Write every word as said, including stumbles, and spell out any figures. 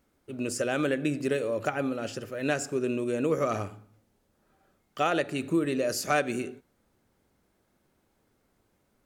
ibnu salaama la dhihi jiray oo Kacab ibn Ashraf ay naaskooda nuugeen wuxuu ahaa qaala kii ku yiri li asxaabihi